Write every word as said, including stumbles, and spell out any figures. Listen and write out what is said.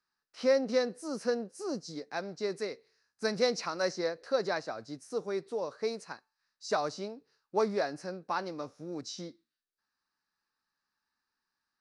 天天自称自己 M J Z， 整天抢那些特价小鸡，吃灰做黑产，小心我远程把你们服务器。